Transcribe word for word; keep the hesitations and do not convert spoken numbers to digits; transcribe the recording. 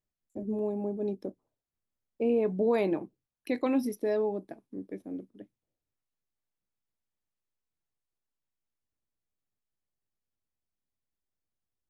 Es muy, muy bonito. Eh, bueno, ¿qué conociste de Bogotá? Empezando por ahí.